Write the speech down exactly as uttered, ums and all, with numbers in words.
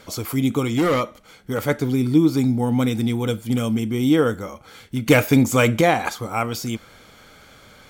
So for you to go to Europe, you're effectively losing more money than you would have, you know, maybe a year ago. You've got things like gas, where obviously